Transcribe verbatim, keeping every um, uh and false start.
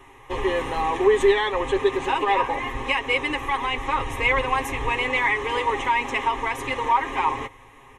In uh, Louisiana, which I think is incredible. Oh, yeah. yeah, they've been the frontline folks. They were the ones who went in there and really were trying to help rescue the waterfowl.